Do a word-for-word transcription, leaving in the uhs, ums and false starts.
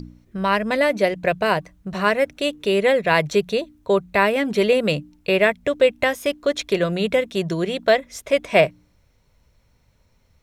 मार्मला जलप्रपात भारत के केरल राज्य के कोट्टायम जिले में एराट्टुपेट्टा से कुछ किलोमीटर की दूरी पर स्थित है।